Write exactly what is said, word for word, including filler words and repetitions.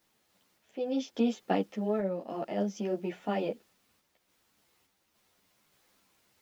Finish this by tomorrow or else you'll be fired.